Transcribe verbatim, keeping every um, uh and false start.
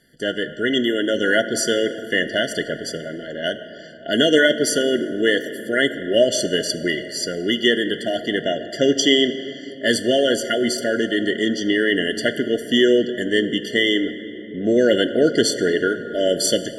Devitt, bringing you another episode, a fantastic episode, I might add. Another episode with Frank Walsh this week. So we get into talking about coaching, as well as how he started into engineering in a technical field and then became more of an orchestrator of subject